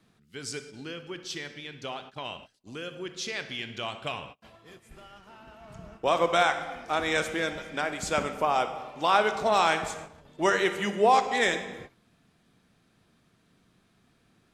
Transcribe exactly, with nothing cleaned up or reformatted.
Visit live with champion dot com. live with champion dot com. Welcome back on E S P N ninety-seven point five. Live at Klein's, where if you walk in,